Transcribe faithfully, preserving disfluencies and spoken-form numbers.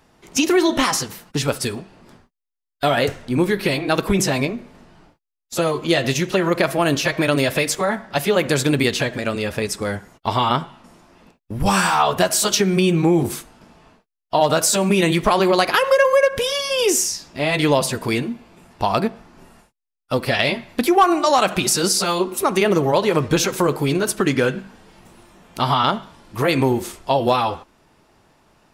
d three is a little passive. Bishop f two. Alright, you move your king. Now the queen's hanging. So, yeah, did you play rook f one and checkmate on the f eight square? I feel like there's gonna be a checkmate on the f eight square. Uh-huh. Wow, that's such a mean move. Oh, that's so mean. And you probably were like, I'm gonna win a piece! And you lost your queen. Pog. Okay. But you won a lot of pieces, so it's not the end of the world. You have a bishop for a queen. That's pretty good. Uh-huh. Great move. Oh, wow.